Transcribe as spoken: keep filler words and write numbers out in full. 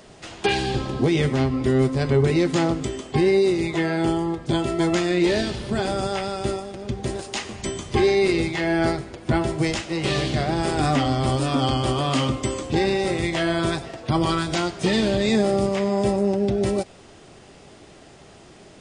Where you from, girl? Tell me where you from. Hey, girl, tell me where you from. Hey, girl, from where do you go? Hey, girl, I wanna talk to you.